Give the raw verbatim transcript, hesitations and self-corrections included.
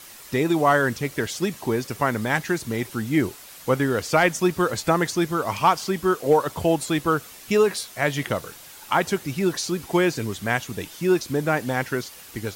Daily Wire and take their sleep quiz to find a mattress made for you. Whether you're a side sleeper, a stomach sleeper, a hot sleeper, or a cold sleeper, Helix has you covered. I took the Helix sleep quiz and was matched with a Helix Midnight mattress because